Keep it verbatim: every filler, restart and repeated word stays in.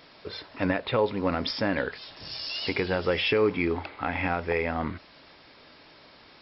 and that tells me when I'm centered, because as I showed you, I have a um,